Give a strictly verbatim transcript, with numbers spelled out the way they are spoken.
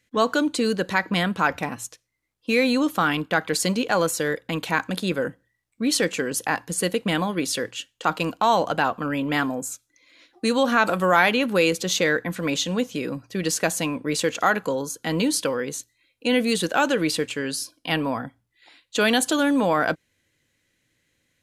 Welcome to the Pac-Man Podcast. Here you will find Doctor Cindy Elliser and Kat McKeever, researchers at Pacific Mammal Research, talking all about marine mammals. We will have a variety of ways to share information with you through discussing research articles and news stories, interviews with other researchers, and more. Join us to learn more about